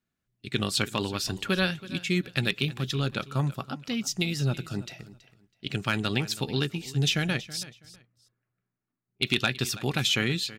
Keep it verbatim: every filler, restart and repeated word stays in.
You can also follow us on Twitter, YouTube, and at game podular dot com for updates, news, and other content. You can find the links for all of these in the show notes. If you'd like to support our shows,